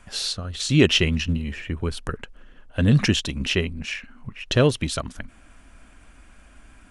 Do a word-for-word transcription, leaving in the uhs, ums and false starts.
"Yes, I see a change in you," she whispered. "An interesting change, which tells me something."